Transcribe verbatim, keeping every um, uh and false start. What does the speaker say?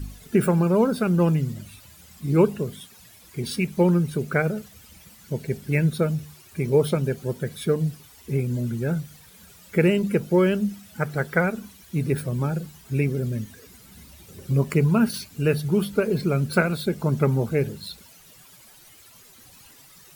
difamadores anónimos y otros que sí ponen su cara o que piensan que gozan de protección e inmunidad, creen que pueden atacar y difamar libremente. Lo que más les gusta es lanzarse contra mujeres.